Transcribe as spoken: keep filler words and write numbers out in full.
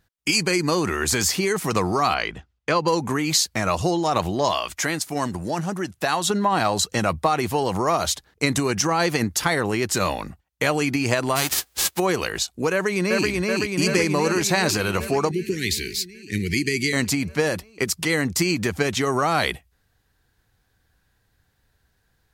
eBay Motors is here for the ride. Elbow grease and a whole lot of love transformed one hundred thousand miles and a body full of rust into a drive entirely its own. L E D headlights, spoilers, whatever you need. Whatever you need. Whatever you eBay need. Motors eBay has it at affordable prices. And with eBay Guaranteed Fit, it's guaranteed to fit your ride.